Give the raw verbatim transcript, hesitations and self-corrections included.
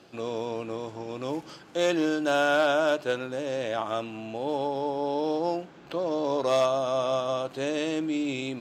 نو نو إلنا تلي عمو تورا تميم